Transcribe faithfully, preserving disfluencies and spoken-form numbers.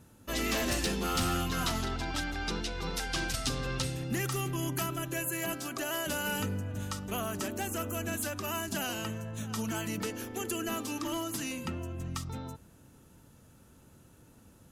Nikumbuka matezi ya kudala baja tezo kone sepanja kuna libe mtu nangu mozi